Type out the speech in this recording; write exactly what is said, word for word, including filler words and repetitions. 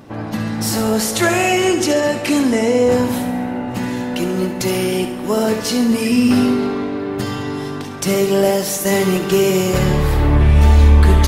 So a stranger can live. Can you take what you need? To take less than you give.